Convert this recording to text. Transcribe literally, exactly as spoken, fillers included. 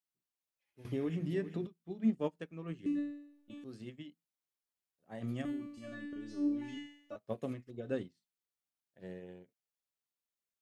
Porque hoje em dia tudo tudo envolve tecnologia, né. Inclusive, a minha rotina na empresa hoje tá totalmente ligada a isso. Eh